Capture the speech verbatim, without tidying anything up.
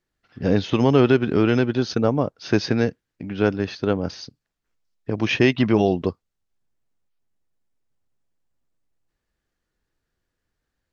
Ya enstrümanı öğre- öğrenebilirsin ama sesini güzelleştiremezsin. Ya bu şey gibi oldu.